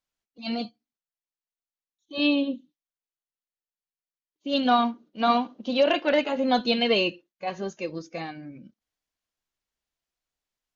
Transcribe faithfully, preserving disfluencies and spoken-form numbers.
Tiene, sí, sí, no, no, que yo recuerde casi no tiene de casos que buscan.